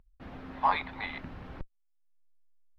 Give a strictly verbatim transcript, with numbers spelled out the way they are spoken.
Find me.